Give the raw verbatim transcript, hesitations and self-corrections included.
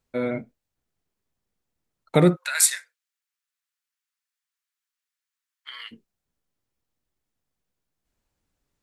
آه، قارة آسيا. مم.